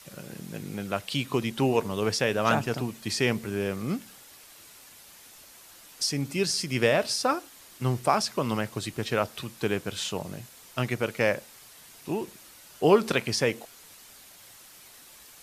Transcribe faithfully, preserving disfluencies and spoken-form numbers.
eh, nella Kiko di turno, dove sei davanti certo. a tutti sempre, mh, sentirsi diversa non fa secondo me così piacere a tutte le persone, anche perché tu, oltre che sei